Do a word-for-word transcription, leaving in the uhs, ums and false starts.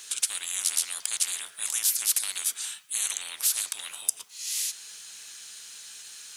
to try to use as an arpeggiator, at least this kind of analog sample and hold.